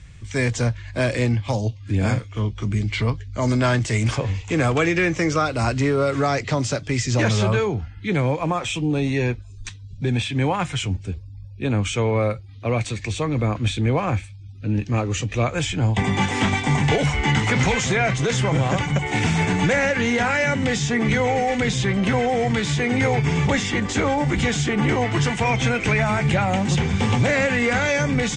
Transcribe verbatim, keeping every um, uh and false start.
Theatre uh, in Hull, yeah, uh, could, could be in Truk, on the nineteenth. Oh. You know, when you're doing things like that, do you uh, write concept pieces on yes, the road? Yes, I do. You know, I might suddenly uh, be missing my wife or something, you know, so uh, I write a little song about missing my wife, and it might go something like this, you know. Oh, you can pulse the air to this one, man. Mary, I am missing you, missing you, missing you, wishing to be kissing you, but unfortunately I can't. Mary, I am missing